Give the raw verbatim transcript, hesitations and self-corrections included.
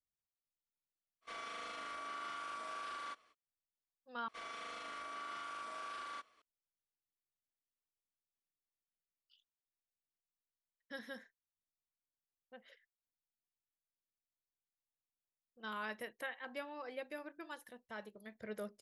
Ma no, te- te- abbiamo- li abbiamo proprio maltrattati come prodotti.